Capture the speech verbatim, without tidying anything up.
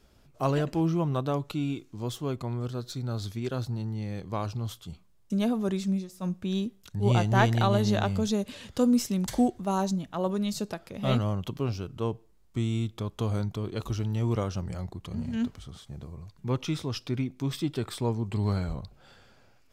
Ale ja používam nadávky vo svojej konverzácii na zvýraznenie vážnosti. Nehovoríš mi, že som pí, ku nie, a tak, nie, nie, ale nie, že nie. akože to myslím ku vážne, alebo niečo také, hej? Áno, áno, to poviem, že do pí, toto, hento, akože neurážam Janku, to nie, mm-hmm. to by som si nedovolil. Bod číslo štyri, pustíte k slovu druhého.